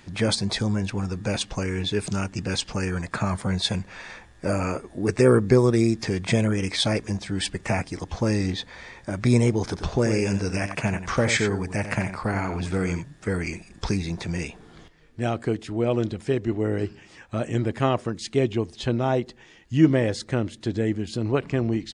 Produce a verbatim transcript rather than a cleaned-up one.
Justin Tillman's one of the best players, if not the best player in the conference, and uh, with their ability to generate excitement through spectacular plays, uh, being able to play under that kind of pressure with that kind of crowd was very, very pleasing to me. Now, Coach, well into February uh, in the conference schedule tonight, UMass comes to Davidson. What can we expect?